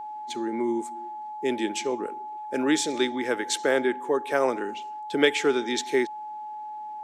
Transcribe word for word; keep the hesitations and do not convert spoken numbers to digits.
to remove Indian children. And recently, we have expanded court calendars to make sure that these cases